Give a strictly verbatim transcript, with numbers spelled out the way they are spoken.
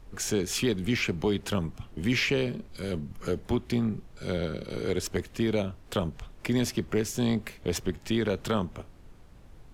se svijet više boji Trumpa, više Putin respektira Trumpa. Kineski predsjednik respektira Trumpa.